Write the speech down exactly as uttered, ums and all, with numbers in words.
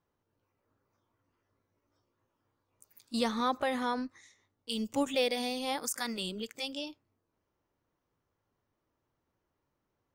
यहाँ पर हम इनपुट ले रहे हैं, उसका नेम लिख देंगे।